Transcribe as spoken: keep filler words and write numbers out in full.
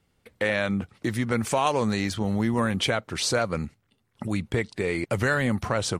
And if you've been following these, when we were in chapter seven, we picked a, a very impressive